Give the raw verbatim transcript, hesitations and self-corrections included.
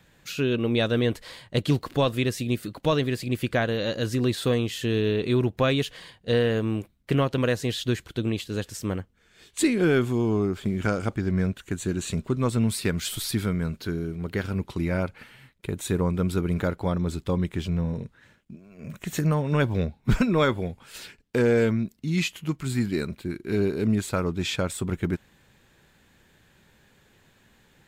nomeadamente aquilo que, pode vir a signific... que podem vir a significar as eleições uh, europeias. Uh, que nota merecem estes dois protagonistas esta semana? Sim, eu vou enfim, rapidamente, quer dizer assim, quando nós anunciamos sucessivamente uma guerra nuclear, quer dizer, ou andamos a brincar com armas atómicas, não, quer dizer, não, não é bom, não é bom. Uh, e isto do Presidente uh, ameaçar ou deixar sobre a cabeça